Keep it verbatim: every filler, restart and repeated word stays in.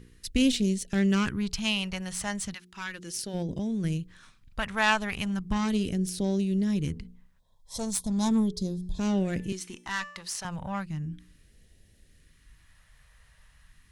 Species are not retained in the sensitive part of the soul only, but rather in the body and soul united, since the memorative power is the act of some organ.